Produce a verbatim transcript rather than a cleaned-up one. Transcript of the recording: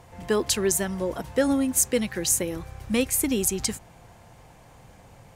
built to resemble a billowing spinnaker sail, makes it easy to